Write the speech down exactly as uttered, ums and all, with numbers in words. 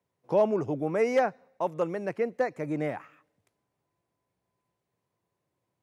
ارقامه الهجوميه افضل منك انت كجناح.